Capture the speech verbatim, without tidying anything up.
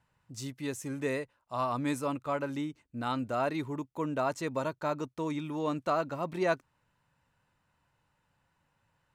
GPS. ಇಲ್ದೇ ಆ Amazon ಕಾಡಲ್ಲಿ ನಾನ್ ದಾರಿ ಹುಡುಕ್ಕೊಂಡ್ ಆಚೆ ಬರಕ್ಕಾಗತ್ತೋ ಇಲ್ವೋ ಅಂತ ಗಾಬ್ರಿ ಆಗ್ತಿದೆ.